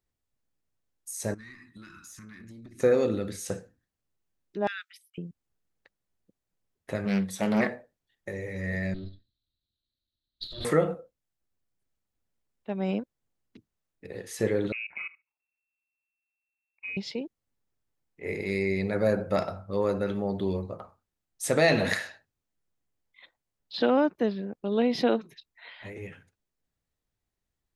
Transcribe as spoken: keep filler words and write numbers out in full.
سناء. لا، سناء دي بالثاء ولا بالثاء؟ لا، بالسين. تمام، سناء. آه، سفرة. تمام. آه، سريلاندا. ماشي. آه، نبات بقى، هو ده الموضوع بقى. سبانخ. شاطر والله، شاطر. أيوة.